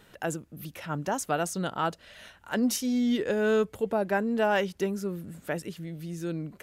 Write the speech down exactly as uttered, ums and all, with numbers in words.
Also wie kam das? War das so eine Art Anti-Propaganda? Ich denke so, weiß ich, wie, wie so ein